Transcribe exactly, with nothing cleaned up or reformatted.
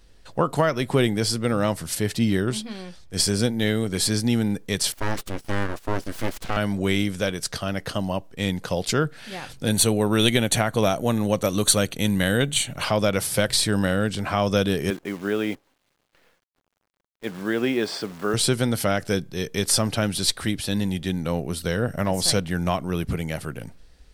We're quietly quitting. This has been around for fifty years. Mm-hmm. This isn't new. This isn't even its first or third or fourth or fifth time wave that it's kind of come up in culture. Yeah. And so we're really going to tackle that one and what that looks like in marriage, how that affects your marriage, and how that it, it, it really... It really is subversive in the fact that it, it sometimes just creeps in and you didn't know it was there. And all That's of a sudden right. you're not really putting effort in.